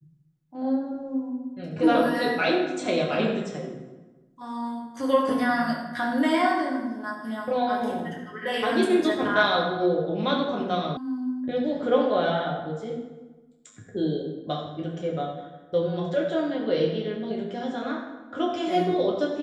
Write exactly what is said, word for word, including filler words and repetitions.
어, 응, 그나 그 그거를, 마인드 차이야, 마인드 차이. 어, 그걸 그냥 감내해야 되는구나. 그냥 아기들 그럼 원래 이런 아기들도 존재다. 감당하고 엄마도 감당하고 음, 그리고 그런 거야. 뭐지? 그 막 이렇게 막 너무 막 쩔쩔매고 애기를 막 이렇게 하잖아? 그렇게 해도 네. 어차피